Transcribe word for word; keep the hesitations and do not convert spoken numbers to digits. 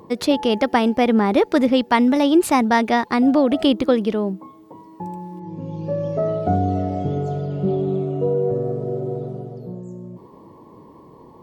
நிகழ்ச்சியை கேட்டு பயன்பெறுமாறு புதுகை பண்பலையின் சார்பாக அன்போடு கேட்டுக்கொள்கிறோம்.